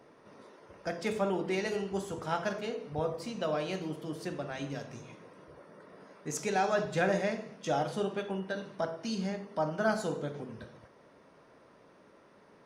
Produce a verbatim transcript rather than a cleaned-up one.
कच्चे फल होते हैं लेकिन उनको सुखा करके बहुत सी दवाइयाँ दोस्तों उससे बनाई जाती हैं। इसके अलावा जड़ है चार सौ रुपये कुंटल, पत्ती है पंद्रह सौ रुपये कुंटल।